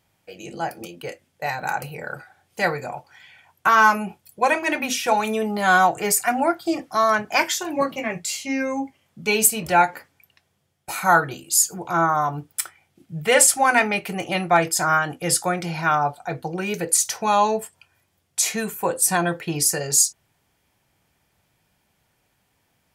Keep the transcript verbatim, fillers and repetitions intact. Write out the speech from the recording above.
Let me get that out of here. There we go. Um, what I'm going to be showing you now is I'm working on, actually I'm working on two Daisy Duck parties. Um, this one I'm making the invites on is going to have, I believe it's twelve two-foot centerpieces.